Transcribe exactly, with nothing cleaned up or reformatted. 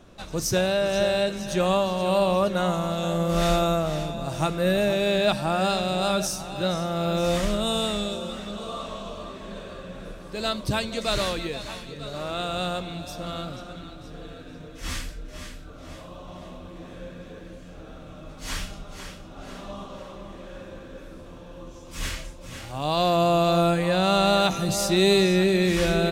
حسین جانم همه هستم، دلم تنگ برای دلم تنگ. ها یا حسین